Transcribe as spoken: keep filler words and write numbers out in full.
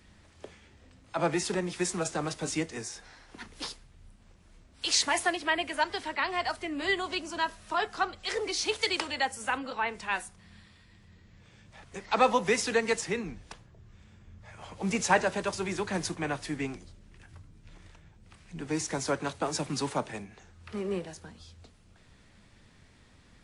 Aber willst du denn nicht wissen, was damals passiert ist? Ich... Ich schmeiß doch nicht meine gesamte Vergangenheit auf den Müll, nur wegen so einer vollkommen irren Geschichte, die du dir da zusammengeräumt hast. Aber wo willst du denn jetzt hin? Um die Zeit, da fährt doch sowieso kein Zug mehr nach Tübingen. Wenn du willst, kannst du heute Nacht bei uns auf dem Sofa pennen. Nee, nee, das mach ich.